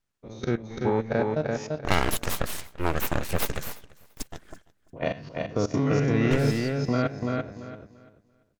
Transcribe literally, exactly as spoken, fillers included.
Bueno, bueno, sí,